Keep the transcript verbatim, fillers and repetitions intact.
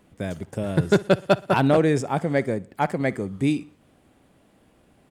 that because I noticed I can make a I can make a beat